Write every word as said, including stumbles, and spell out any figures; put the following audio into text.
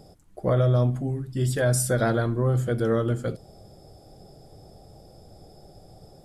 کوالالامپور یکی از سه قلمرو فدرال فدرال